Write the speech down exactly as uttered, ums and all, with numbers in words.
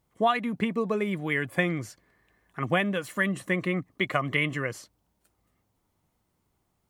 Why do people believe weird things? And when does fringe thinking become dangerous?